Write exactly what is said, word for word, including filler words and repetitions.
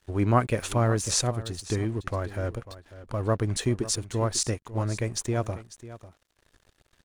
"We might get fire as the savages do," replied Herbert, "by rubbing two bits of dry stick one against the other."